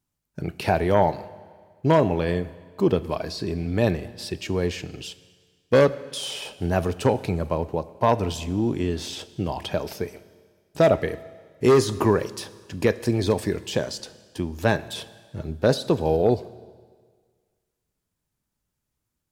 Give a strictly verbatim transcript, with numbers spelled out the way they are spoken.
and carry on. Normally, good advice in many situations. But never talking about what bothers you is not healthy. Therapy is great to get things off your chest, to vent, and best of all,